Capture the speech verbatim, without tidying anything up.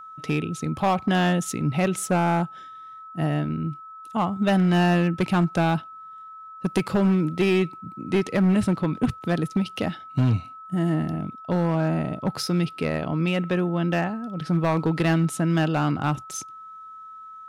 till sin partner, sin hälsa, eh, ja, vänner, bekanta. Så att det, kom, det, det är ett ämne som kommer upp väldigt mycket. Mm. Eh, och eh, också mycket om medberoende. Och liksom, var går gränsen mellan att